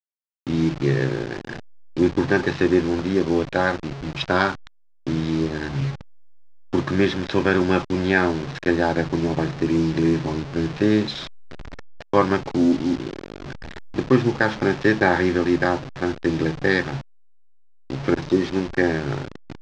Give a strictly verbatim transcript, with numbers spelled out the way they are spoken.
E uh, o importante é saber bom dia, boa tarde, como está, e, uh, porque mesmo se houver uma reunião, se calhar a reunião vai ser em inglês ou em francês, de forma que o, o, depois no caso francês há a rivalidade de França e Inglaterra. O francês nunca,